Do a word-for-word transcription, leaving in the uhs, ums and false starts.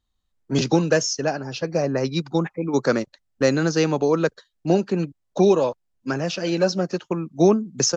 مش جون بس، لا انا هشجع اللي هيجيب جون حلو كمان. لان انا زي ما بقول لك، ممكن كوره ملهاش اي لازمه تدخل جون بس